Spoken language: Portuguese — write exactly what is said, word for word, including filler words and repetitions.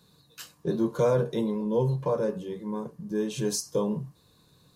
Educar em um novo paradigma de gestão